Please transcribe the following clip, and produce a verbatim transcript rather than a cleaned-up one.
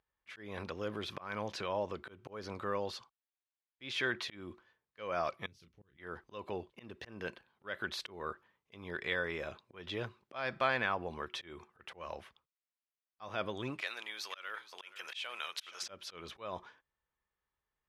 tree and delivers vinyl to all the good boys and girls. Be sure to go out and support your local independent record store in your area, would you? Buy, buy an album or two or twelve. I'll have a link in the newsletter, a link in the show notes for this episode as well.